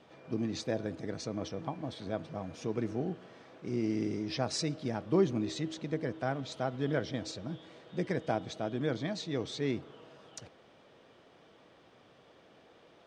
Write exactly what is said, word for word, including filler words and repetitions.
do Ministério da Integração Nacional. Nós fizemos lá um sobrevoo e já sei que há dois municípios que decretaram estado de emergência, né? Decretado estado de emergência, e eu sei